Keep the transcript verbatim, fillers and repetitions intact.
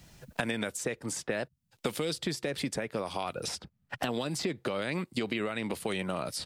and then that second step. The first two steps you take are the hardest. And once you're going, you'll be running before you know it.